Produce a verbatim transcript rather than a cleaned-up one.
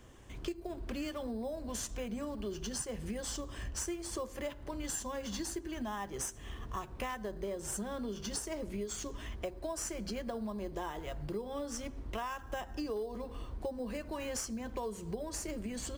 que cumpriram longos períodos de serviço sem sofrer punições disciplinares. A cada dez anos de serviço é concedida uma medalha bronze, prata e ouro como reconhecimento aos bons serviços